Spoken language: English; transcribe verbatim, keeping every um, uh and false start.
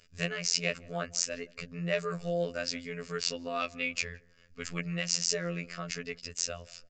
then I see at once that it could never hold as a universal law of nature, but would necessarily contradict itself.